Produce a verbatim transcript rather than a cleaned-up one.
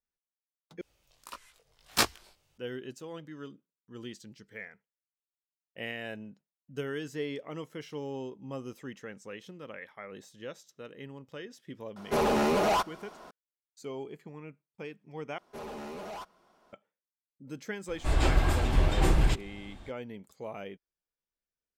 There, it's only be re- released in Japan, and there is a unofficial Mother three translation that I highly suggest that anyone plays. People have made it with it, so if you want to play it more that way. The translation was done by a guy named Clyde.